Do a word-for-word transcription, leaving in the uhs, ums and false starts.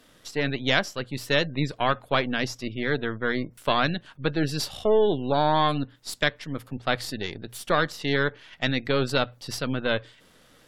Understand that, yes, like you said, these are quite nice to hear. They're very fun, but there's this whole long spectrum of complexity that starts here and it goes up to some of the